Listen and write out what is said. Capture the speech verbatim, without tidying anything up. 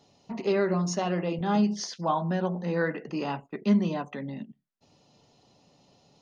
aired on Saturday nights, while metal aired the after in the afternoon.